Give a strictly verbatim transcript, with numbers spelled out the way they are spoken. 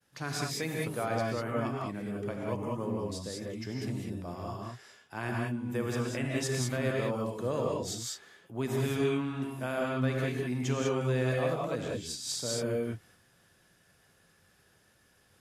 classic thing for guys growing up. You know, they were playing rock and roll on stage, drinking in the bar, and there was an endless conveyor belt of girls with whom um, they could enjoy all their other pleasures. So